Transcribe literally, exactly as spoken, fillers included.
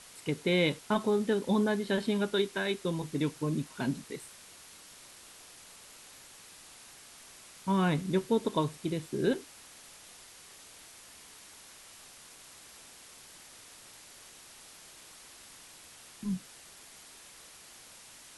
つけて、あ、これで同じ写真が撮りたいと思って旅行に行く感じです。はい。旅行とかお好きです？うん。